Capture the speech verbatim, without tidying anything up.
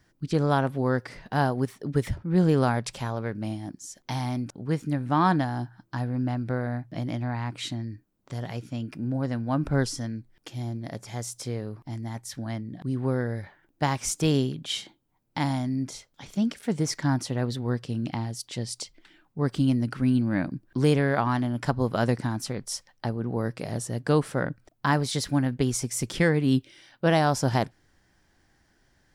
We did a lot of work uh, with, with really large caliber bands. And with Nirvana, I remember an interaction that I think more than one person can attest to. And that's when we were backstage. And I think for this concert, I was working as just working in the green room. Later on in a couple of other concerts, I would work as a gopher. I was just one of basic security, but I also had